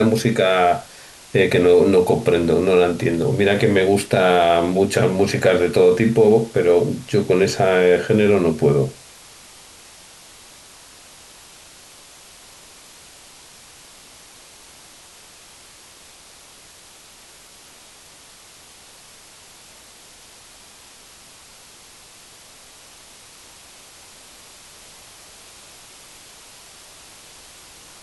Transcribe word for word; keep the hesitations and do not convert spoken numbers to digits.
música eh, que no, no comprendo, no la entiendo. Mira que me gusta muchas músicas de todo tipo, pero yo con ese género no puedo.